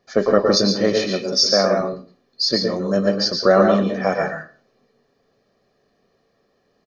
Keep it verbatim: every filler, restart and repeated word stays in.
Graphic representation of the sound signal mimics a Brownian pattern.